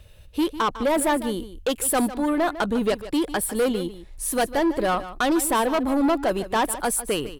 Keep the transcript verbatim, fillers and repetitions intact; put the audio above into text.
ही आपल्या जागी एक संपूर्ण अभिव्यक्ती असलेली स्वतंत्र आणि सार्वभौम कविताच असते.